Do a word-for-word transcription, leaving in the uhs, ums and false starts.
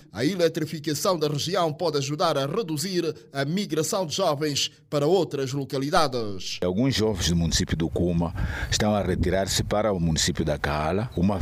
A eletrificação da região pode ajudar a reduzir a migração de jovens para outras localidades. Alguns jovens do município do Cuma estão a retirar-se para o município da Cala, uma